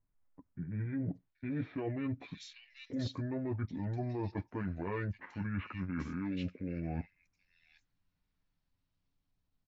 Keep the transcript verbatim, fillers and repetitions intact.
E eu, inicialmente, como que não me, habi- não me adaptei bem, preferia escrever eu com